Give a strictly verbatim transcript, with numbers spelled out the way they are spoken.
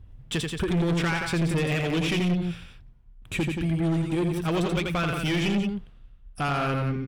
just putting more tracks into Evolution could be really good. I wasn't a big fan of Fusion. Um,